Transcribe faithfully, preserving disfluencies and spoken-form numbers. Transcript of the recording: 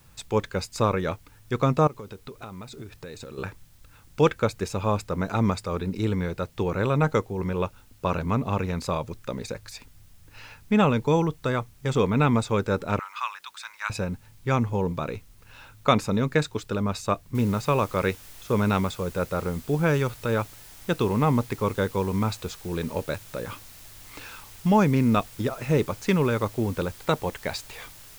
podcast-sarja, joka on tarkoitettu M S-yhteisölle. Podcastissa haastamme M S-taudin ilmiöitä tuoreilla näkökulmilla paremman arjen saavuttamiseksi. Minä olen kouluttaja ja Suomen M S-hoitajat ry:n hallituksen jäsen Jan Holmberg. Kanssani on keskustelemassa Minna Salakari, Suomen M S-hoitajat ry:n puheenjohtaja ja Turun ammattikorkeakoulun Master Schoolin opettaja. Moi Minna ja heipat sinulle, joka kuuntelet tätä podcastia.